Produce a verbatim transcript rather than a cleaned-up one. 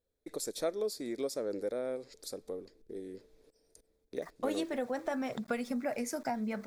y cosecharlos y irlos a vender a, pues, al pueblo. Y ya. Oye, bueno. Pero cuéntame, por ejemplo, ¿eso cambia